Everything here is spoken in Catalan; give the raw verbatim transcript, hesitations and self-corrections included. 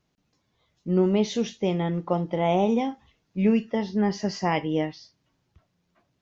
Només sostenen contra ella lluites necessàries.